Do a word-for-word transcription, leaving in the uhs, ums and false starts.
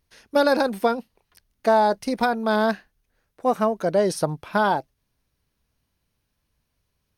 แม่และท่านฟังกาที่ผ่านมาพวกเขาก็ได้สัมภาษณ์